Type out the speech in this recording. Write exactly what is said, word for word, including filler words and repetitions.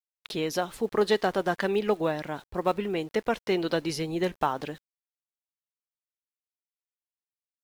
chiesa fu progettata da Camillo Guerra, probabilmente partendo da disegni del padre.